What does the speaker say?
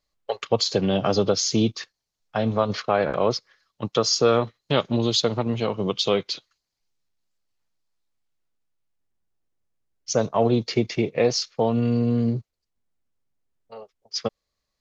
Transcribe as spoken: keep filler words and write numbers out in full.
Und trotzdem, ne, also das sieht einwandfrei aus. Und das, äh, ja, muss ich sagen, hat mich auch überzeugt. Sein Audi T T S von